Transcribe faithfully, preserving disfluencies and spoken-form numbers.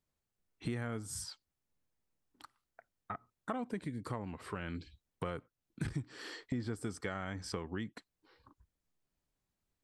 he has, I, I don't think you could call him a friend, but he's just this guy. So Reek.